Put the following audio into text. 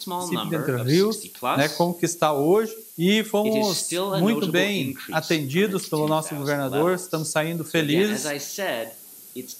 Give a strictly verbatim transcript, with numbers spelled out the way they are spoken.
dentro do Rios, né, como que está hoje, e fomos muito bem atendidos pelo nosso governador, estamos saindo felizes.